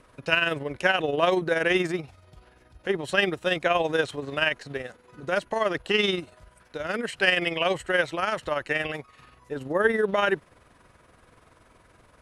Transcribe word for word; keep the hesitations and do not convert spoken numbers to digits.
Times when cattle load that easy, people seem to think all of this was an accident. But that's part of the key to understanding low stress livestock handling, is where your body